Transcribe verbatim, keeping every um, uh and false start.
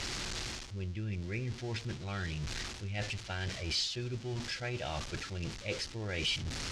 When doing reinforcement learning, we have to find a suitable trade-off between exploration